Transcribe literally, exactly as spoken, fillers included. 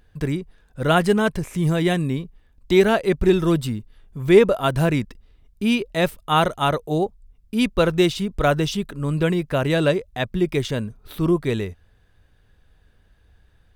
मंत्री राजनाथ सिंह यांनी तेरा एप्रिल रोजी वेब आधारित ई एफआरआरओ ई परदेशी प्रादेशिक नोंदणी कार्यालय ॲप्लिकेशन सुरू केले.